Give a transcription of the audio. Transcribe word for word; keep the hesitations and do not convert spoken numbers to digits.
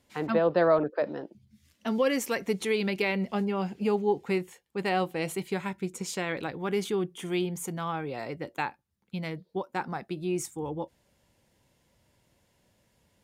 and build um, their own equipment. And what is like the dream again on your, your walk with, with Elvis, if you're happy to share it, like what is your dream scenario that that, you know, what that might be used for, or what